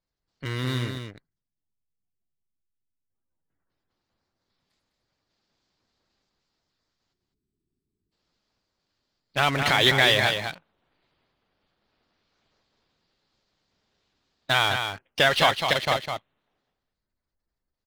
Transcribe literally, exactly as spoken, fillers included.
อืมอ่ามันขายยังไงฮะอ่าแก้วช็อตแก้วช็อต